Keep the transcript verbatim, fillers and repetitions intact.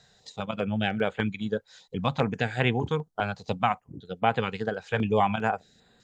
فبدأ إن هم يعملوا أفلام جديدة. البطل بتاع هاري بوتر أنا تتبعته، تتبعت بعد كده الأفلام اللي هو عملها